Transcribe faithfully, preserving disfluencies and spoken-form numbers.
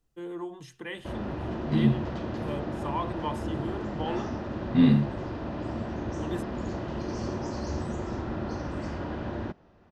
rumsprechen, denen äh, sagen, was sie hören wollen. Mhm. Und es